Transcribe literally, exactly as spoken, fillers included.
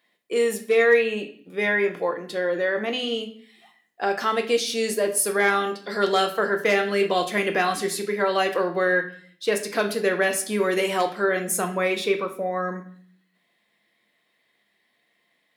is very, very important to her. There are many uh, comic issues that surround her love for her family while trying to balance her superhero life, or where she has to come to their rescue or they help her in some way, shape, or form.